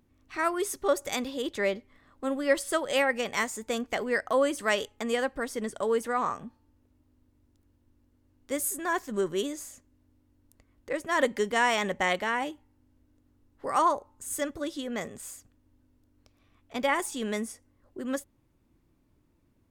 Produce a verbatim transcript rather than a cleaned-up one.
How are we supposed to end hatred when we are so arrogant as to think that we are always right and the other person is always wrong? This is not the movies. There's not a good guy and a bad guy. We're all simply humans. And as humans, we must